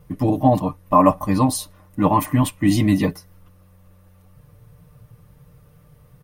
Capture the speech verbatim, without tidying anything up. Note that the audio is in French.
et pour rendre, par leur présence, leur influence plus immédiate.